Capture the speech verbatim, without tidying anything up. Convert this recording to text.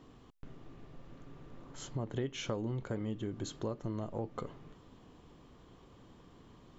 смотреть шалун комедию бесплатно на окко